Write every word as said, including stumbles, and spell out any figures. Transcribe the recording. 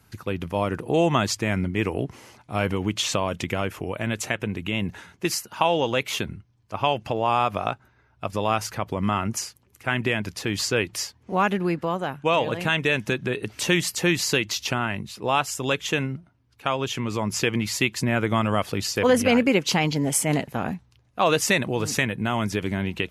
divided almost down the middle over which side to go for, and it's happened again. This whole election, the whole palaver of the last couple of months came down to two seats. Why did we bother? Well, really? It came down to the, two, two seats changed. Last election, Coalition was on seventy-six, now they're gone to roughly seventy-eight. Well, there's been a bit of change in the Senate, though. Oh, the Senate. Well, the Senate, no one's ever going to get